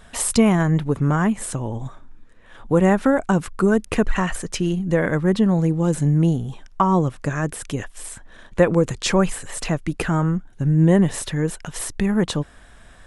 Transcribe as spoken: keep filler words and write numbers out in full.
stand with my soul. Whatever of good capacity there originally was in me, all of God's gifts that were the choicest have become the ministers of spiritual